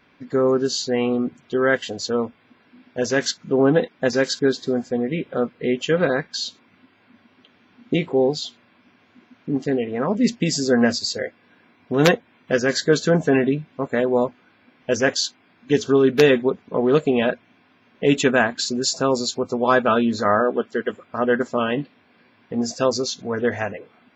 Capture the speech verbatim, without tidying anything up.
go the same direction. So as x, the limit as x goes to infinity of h of x equals infinity. And all these pieces are necessary. Limit as x goes to infinity. Okay, well, as x gets really big, what are we looking at? H of x. So this tells us what the y values are, what they're how they're defined, and this tells us where they're heading.